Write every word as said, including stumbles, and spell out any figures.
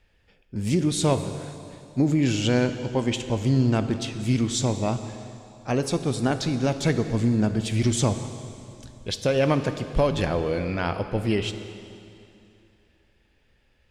Wirusowych. Mówisz, że opowieść powinna być wirusowa, ale co to znaczy i dlaczego powinna być wirusowa? Wiesz co, ja mam taki podział na opowieści.